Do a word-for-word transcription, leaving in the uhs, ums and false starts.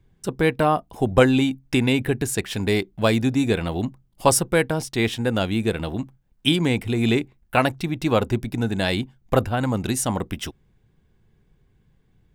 ഹൊസപേട്ട ഹുബ്ബള്ളി തിനൈഘട്ട് സെക്ഷന്റെ വൈദ്യുതീകരണവും ഹൊസപേട്ട സ്റ്റേഷന്റെ നവീകരണവും ഈ മേഖലയിലെ കണക്റ്റിവിറ്റി വർധിപ്പിക്കുന്നതിനായി പ്രധാനമന്ത്രി സമർപ്പിച്ചു.